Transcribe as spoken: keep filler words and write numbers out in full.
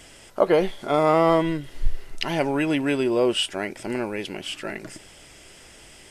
Okay, um, I have really, really low strength. I'm going to raise my strength.